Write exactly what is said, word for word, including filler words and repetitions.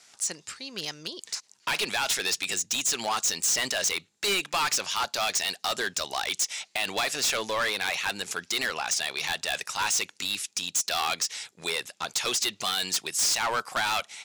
and premium meat. I can vouch for this because Dietz and Watson sent us a big box of hot dogs and other delights, and wife of the show Lori and I had them for dinner last night. We had uh, the classic beef Dietz dogs with on toasted buns with sauerkraut